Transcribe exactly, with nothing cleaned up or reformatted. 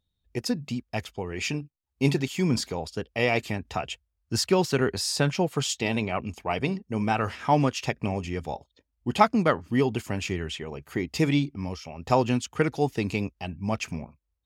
It's a deep exploration into the human skills that A I can't touch, the skills that are essential for standing out and thriving, no matter how much technology evolved. We're talking about real differentiators here, like creativity, emotional intelligence, critical thinking, and much more.